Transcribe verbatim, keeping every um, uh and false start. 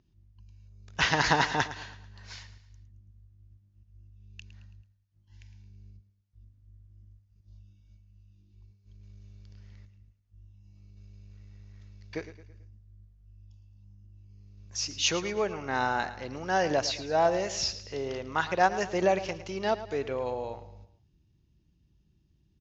¿Qué? Sí, yo vivo en una, en una de las ciudades eh, más grandes de la Argentina, pero